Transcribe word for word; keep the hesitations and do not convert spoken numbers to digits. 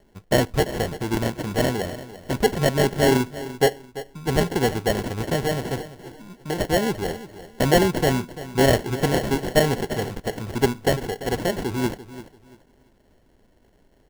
uh, Pittman, who we mentioned earlier. And Pittman had no clue that the method of Bennington was so Venezuela. And Bennington, yeah, he couldn't actually explain the situation to Pittman because he didn't test it. But essentially he was